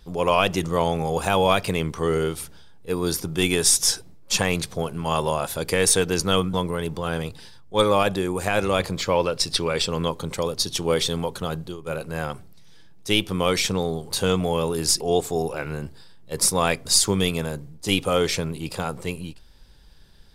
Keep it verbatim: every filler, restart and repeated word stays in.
what I did wrong or how I can improve. It was the biggest change point in my life, okay? So there's no longer any blaming. What did I do? How did I control that situation or not control that situation, and what can I do about it now? Deep emotional turmoil is awful, and it's like swimming in a deep ocean that you can't think. You